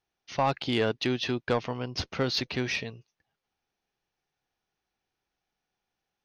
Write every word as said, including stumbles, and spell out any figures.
Phakia due to government persecution.